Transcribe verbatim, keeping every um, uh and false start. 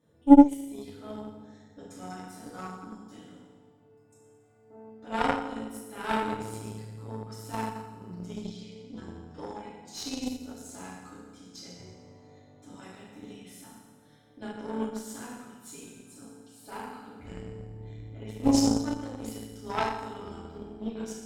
فيها بطلع صداع مضطرب. Praten staviti kako vsakodnevno napolni čisto vsako tiče tvojega telesa, napolni vsako celico, vsak organ. Resnično, kot da bi se tvoje telo napolnilo s